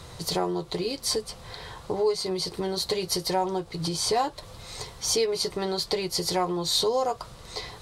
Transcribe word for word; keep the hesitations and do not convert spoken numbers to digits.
равно тридцать. восемьдесят минус тридцать равно пятьдесят. семьдесят минус тридцать равно сорок.